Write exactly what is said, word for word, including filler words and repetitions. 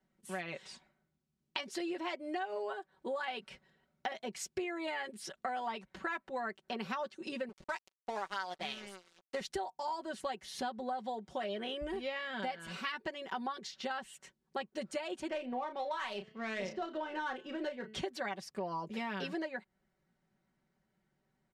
Right. And so you've had no, like, uh, experience or, like, prep work in how to even prep for holidays. There's still all this, like, sub-level planning yeah. that's happening amongst just, like, the day-to-day normal life right. is still going on, even though your kids are out of school. Yeah. Even though you're